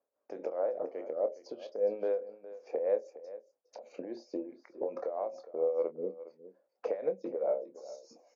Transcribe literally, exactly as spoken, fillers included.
die drei Aggregatzustände fest, flüssig und gasförmig kennen Sie bereits.